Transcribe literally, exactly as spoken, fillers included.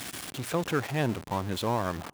He felt her hand upon his arm.